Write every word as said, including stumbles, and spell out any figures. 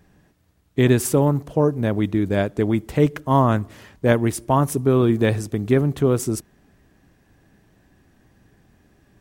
It is so important that we do that, that we take on that responsibility that has been given to us as